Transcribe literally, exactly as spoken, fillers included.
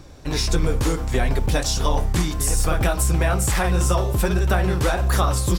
Meine Stimme wirkt wie ein geplätschter auf Beats. Jetzt mal ganz im Ernst, keine Sau findet deinen Rap krass. Du